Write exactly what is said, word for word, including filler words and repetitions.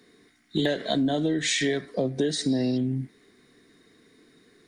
Yet another ship of this name.